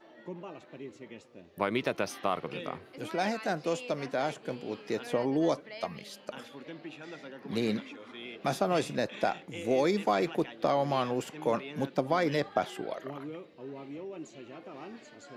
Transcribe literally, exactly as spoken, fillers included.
Vai mitä tässä tarkoitetaan? Jos lähdetään tuosta, mitä äsken puhuttiin, että se on luottamista, niin mä sanoisin, että voi vaikuttaa omaan uskoon, mutta vain epäsuoraan.